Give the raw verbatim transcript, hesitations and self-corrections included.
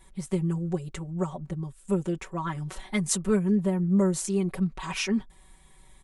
Is there no way to rob them of further triumph and spurn their mercy and compassion?